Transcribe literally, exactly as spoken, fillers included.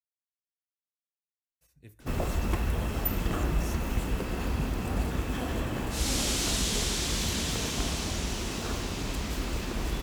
If